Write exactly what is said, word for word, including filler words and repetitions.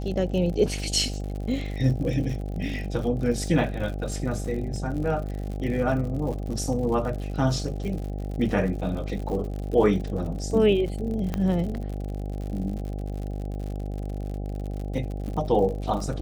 きだけ見ててじゃあ本当に好きなキャラクター、好きな声優さんがいるアニメをその話だけ見たりみたいなのが結構多いところなんですね。多いですね。はい。うん、え、あとあのさっき